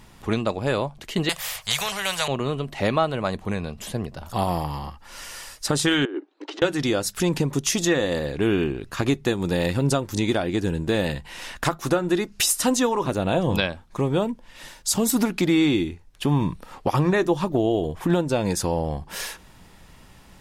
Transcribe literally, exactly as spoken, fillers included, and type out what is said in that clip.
보낸다고 해요. 특히 이제 이군 훈련장으로는 좀 대만을 많이 보내는 추세입니다. 아, 사실 기자들이야 스프링 캠프 취재를 가기 때문에 현장 분위기를 알게 되는데 각 구단들이 비슷한 지역으로 가잖아요. 네. 그러면 선수들끼리 좀 왕래도 하고 훈련장에서